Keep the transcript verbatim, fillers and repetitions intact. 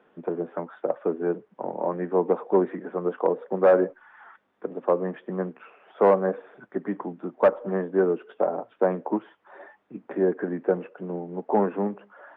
intervenção que se está a fazer ao, ao nível da requalificação da escola secundária. Estamos a falar de um investimento só nesse capítulo de quatro milhões de euros que está, está em curso e que acreditamos que no, no conjunto